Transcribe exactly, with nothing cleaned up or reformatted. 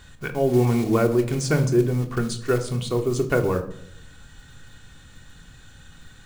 The old woman gladly consented, and the prince dressed himself as a peddler.